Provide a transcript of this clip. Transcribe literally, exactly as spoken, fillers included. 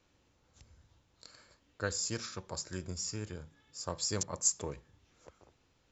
кассирша последняя серия